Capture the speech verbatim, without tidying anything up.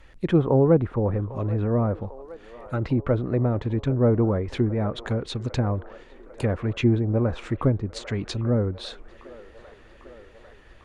It was all ready for him on his arrival, and he presently mounted it and rode away through the outskirts of the town, carefully choosing the less frequented streets and roads.